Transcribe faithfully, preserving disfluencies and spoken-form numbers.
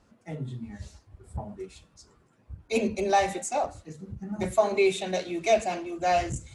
engineer the foundations. In, in life itself, the foundation that you get, and you guys